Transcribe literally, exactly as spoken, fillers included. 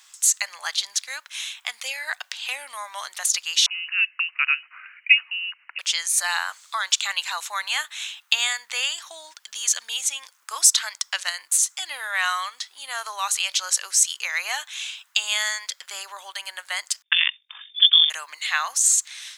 Myths and Legends group, and they're a paranormal investigation, which is uh, Orange County, California, and they hold these amazing ghost hunt events in and around, you know, the Los Angeles O C area, and they were holding an event at Omen House.